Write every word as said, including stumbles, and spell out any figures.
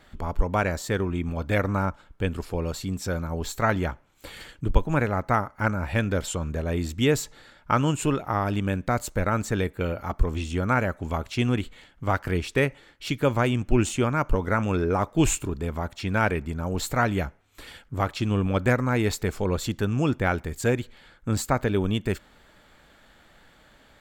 aprobarea serului Moderna pentru folosință în Australia. După cum relata Anna Henderson de la S B S, anunțul a alimentat speranțele că aprovizionarea cu vaccinuri va crește și că va impulsiona programul lacustru de vaccinare din Australia. Vaccinul Moderna este folosit în multe alte țări, în Statele Unite